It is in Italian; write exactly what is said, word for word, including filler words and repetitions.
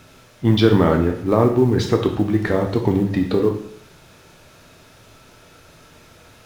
In Germania, l'album è stato pubblicato con il titolo